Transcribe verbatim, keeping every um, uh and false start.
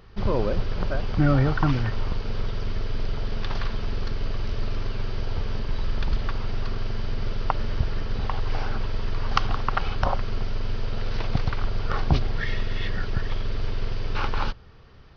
Go away. Come back. No, he'll come back.